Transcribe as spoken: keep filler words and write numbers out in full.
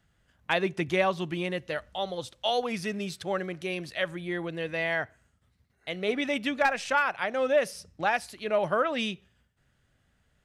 I think the Gales will be in it. They're almost always in these tournament games every year when they're there. And maybe they do got a shot. I know this. Last, you know, Hurley,